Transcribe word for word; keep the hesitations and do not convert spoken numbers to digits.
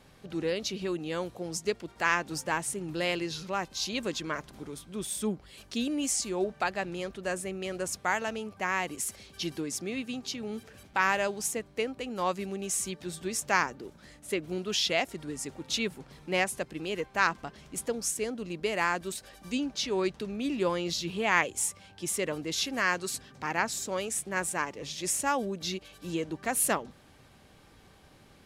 Durante reunião com os deputados da Assembleia Legislativa de Mato Grosso do Sul, que iniciou o pagamento das emendas parlamentares de dois mil e vinte e um para os setenta e nove municípios do estado. Segundo o chefe do Executivo, nesta primeira etapa estão sendo liberados vinte e oito milhões de reais, que serão destinados para ações nas áreas de saúde e educação.